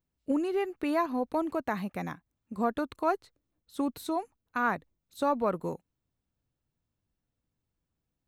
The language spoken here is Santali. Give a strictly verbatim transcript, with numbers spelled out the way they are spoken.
ᱩᱱᱤᱨᱮᱱ ᱯᱮᱭᱟ ᱦᱚᱯᱚᱱ ᱠᱚ ᱛᱟᱦᱮᱸᱠᱟᱱᱟ ᱜᱷᱴᱳᱛᱠᱚᱪ, ᱥᱩᱛᱥᱳᱢ ᱟᱨ ᱥᱚᱵᱚᱨᱜᱽ ᱾